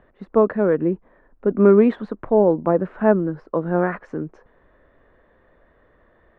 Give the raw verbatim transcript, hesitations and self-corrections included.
She spoke hurriedly, but Maurice was appalled by the firmness of her accent.